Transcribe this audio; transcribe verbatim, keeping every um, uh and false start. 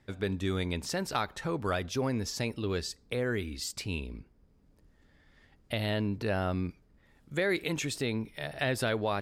I've been doing, and since October, I joined the Saint Louis Aries team. And um, very interesting as I watch